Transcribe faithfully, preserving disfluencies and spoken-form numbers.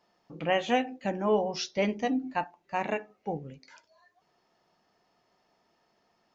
Sorpresa que no ostenten cap càrrec públic.